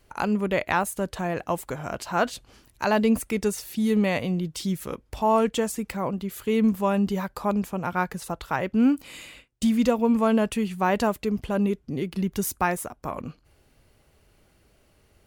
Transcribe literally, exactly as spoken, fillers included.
an, wo der erste Teil aufgehört hat. Allerdings geht es viel mehr in die Tiefe. Paul, Jessica und die Fremen wollen die Hakonnen von Arrakis vertreiben. Die wiederum wollen natürlich weiter auf dem Planeten ihr geliebtes Spice abbauen.